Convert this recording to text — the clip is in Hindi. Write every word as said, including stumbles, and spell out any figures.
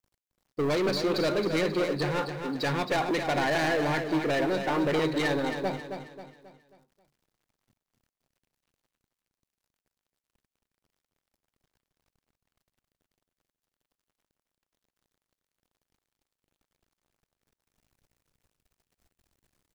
तो वही मैं सोच रहा था कि भैया जहाँ जहाँ पे आपने कराया है वहाँ ठीक रहेगा ना, काम बढ़िया किया है ना आपका।